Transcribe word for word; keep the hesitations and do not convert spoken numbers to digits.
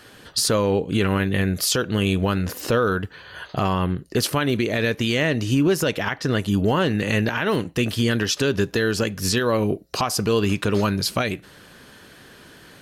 So, you know, and, and certainly won third. Um, it's funny, and at the end, he was like acting like he won. And I don't think he understood that there's like zero possibility he could have won this fight.